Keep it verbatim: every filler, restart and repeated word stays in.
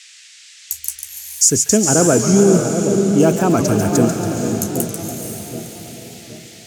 sittin a raba biyu ya kama talatin.